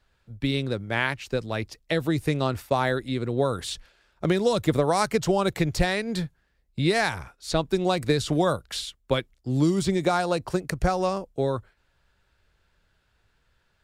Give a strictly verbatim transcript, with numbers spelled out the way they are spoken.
being the match that lights everything on fire even worse. I mean, look, if the Rockets want to contend, yeah, something like this works. But losing a guy like Clint Capella or